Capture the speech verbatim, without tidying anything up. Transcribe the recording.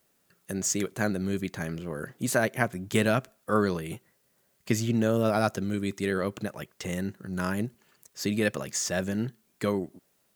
and see what time the movie times were. You used to have to get up early because you know that I thought the movie theater opened at like ten or nine. So you get up at like seven, go